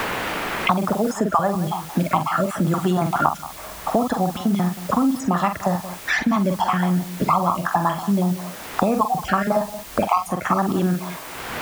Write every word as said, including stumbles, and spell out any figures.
Eine große Goldene mit einem Haufen Juwelen drauf. Rote Rubine, grüne Smaragde, schimmernde Perlen, blaue Aquamarine, gelbe Opale, der ganze Kram eben.